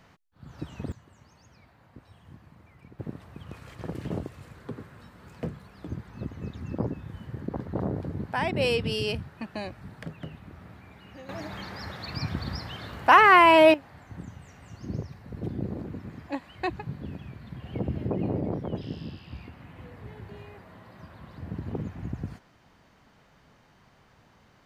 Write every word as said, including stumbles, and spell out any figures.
Bye, baby. Bye.